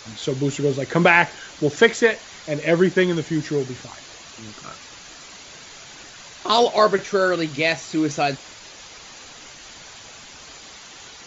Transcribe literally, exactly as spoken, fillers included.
And so Booster Gold's like, come back, we'll fix it, and everything in the future will be fine. Okay. I'll arbitrarily guess Suicide